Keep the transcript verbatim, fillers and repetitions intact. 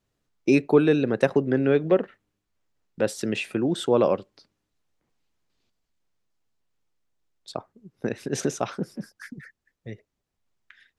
ايه كل اللي ما تاخد منه يكبر، بس مش فلوس ولا ارض؟ صح. صح. إيه.